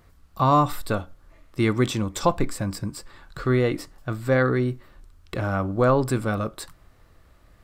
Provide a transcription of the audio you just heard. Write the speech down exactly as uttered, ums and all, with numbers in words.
after the original topic sentence creates a very uh, well-developed